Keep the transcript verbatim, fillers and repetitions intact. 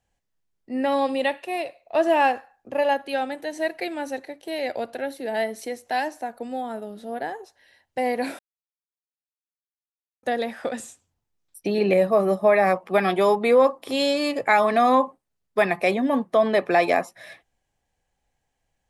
No, mira que, o sea, relativamente cerca y más cerca que otras ciudades. Sí está, está como a dos horas, pero está lejos. Sí, lejos, dos horas. Bueno, yo vivo aquí a uno, bueno, aquí hay un montón de playas.